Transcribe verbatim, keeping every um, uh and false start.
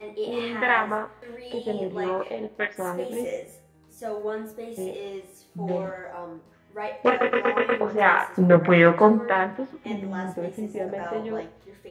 And it has drama three like spaces. So one space is for um, right, right drawing, o sea, no puedo contar, pues, sencillamente yo